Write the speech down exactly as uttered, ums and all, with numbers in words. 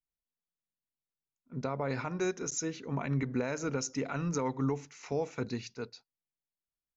Dabei handelt es sich um ein Gebläse, das die Ansaugluft vorverdichtet.